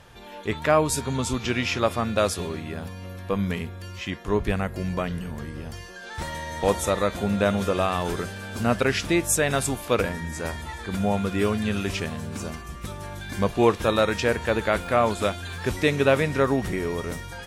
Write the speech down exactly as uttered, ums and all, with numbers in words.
e causa che mi suggerisce la fantasoia, per me c'è proprio una compagnoia. Posso raccontare di Laura, una tristezza e una sofferenza che muove di ogni licenza. Mi porta alla ricerca di quella causa che tengo da vendere ruche ore,